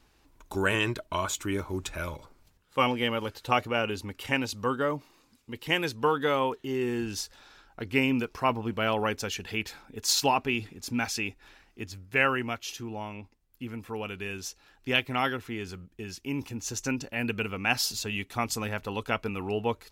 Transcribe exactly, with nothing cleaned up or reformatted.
Grand Austria Hotel. Final game I'd like to talk about is Mechanisburgo. Mechanisburgo is a game that probably by all rights I should hate. It's sloppy, it's messy, it's very much too long, even for what it is. The iconography is a, is inconsistent and a bit of a mess, so you constantly have to look up in the rulebook